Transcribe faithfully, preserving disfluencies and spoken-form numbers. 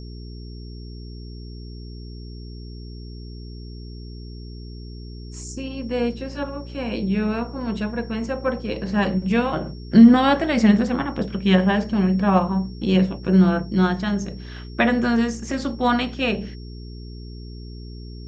Sí, de hecho es algo que yo veo con mucha frecuencia porque, o sea, yo no veo televisión entre semana, pues porque ya sabes que uno el trabajo y eso, pues no da, no da chance. Pero entonces se supone que